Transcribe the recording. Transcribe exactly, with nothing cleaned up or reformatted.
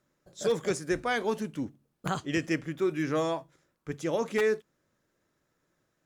Sauf que c'était pas un gros toutou. Ah. Il était plutôt du genre petit roquet.